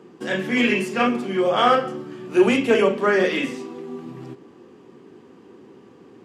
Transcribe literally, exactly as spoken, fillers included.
and feelings come to your heart, the weaker your prayer is.